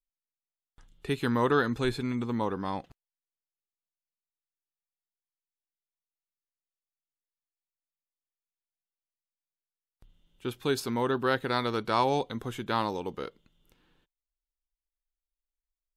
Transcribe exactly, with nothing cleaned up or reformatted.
Take your motor and place it into the motor mount. Just place the motor bracket onto the dowel and push it down a little bit.